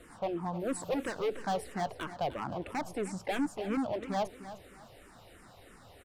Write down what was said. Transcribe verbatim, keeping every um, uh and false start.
von Hormuz und der Ölpreis fährt Achterbahn. Und trotz dieses ganzen Hin und Hers